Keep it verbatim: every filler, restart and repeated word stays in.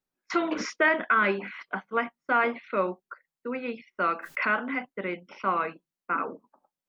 Twngsten, Aifft, Athletau, Ffowc, Ddwyieithog, Carnhedryn, Lloi, Baw.